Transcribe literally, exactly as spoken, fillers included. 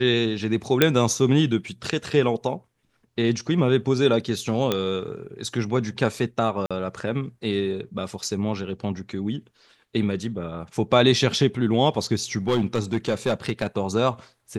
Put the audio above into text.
J'ai j'ai des problèmes d'insomnie depuis très très longtemps. Et du coup, il m'avait posé la question, euh, est-ce que je bois du café tard euh, l'après-midi? Et bah forcément, j'ai répondu que oui. Et il m'a dit, bah faut pas aller chercher plus loin parce que si tu bois une tasse de café après quatorze heures, c'est